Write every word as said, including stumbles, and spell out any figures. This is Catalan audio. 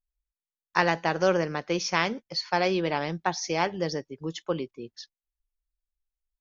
A la tardor del mateix any es fa l'alliberament parcial dels detinguts polítics.